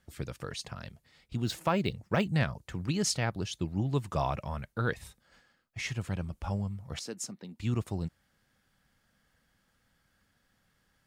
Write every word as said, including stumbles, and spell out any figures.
for the first time. He was fighting right now to reestablish the rule of God on earth. I should have read him a poem or said something beautiful and